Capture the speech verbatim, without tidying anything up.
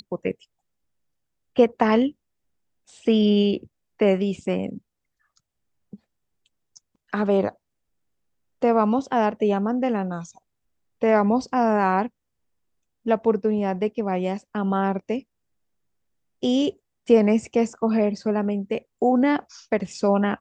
hipotético. ¿Qué tal si te dicen, a ver, te vamos a dar, te llaman de la NASA, te vamos a dar la oportunidad de que vayas a Marte y tienes que escoger solamente una persona